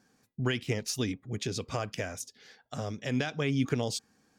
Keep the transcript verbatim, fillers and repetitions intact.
Ray Can't Sleep, which is a podcast. Um, and that way you can also